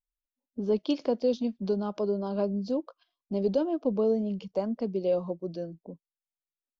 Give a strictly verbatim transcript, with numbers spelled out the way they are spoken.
За кілька тижнів до нападу на Гандзюк невідомі побили Нікітенка біля його будинку.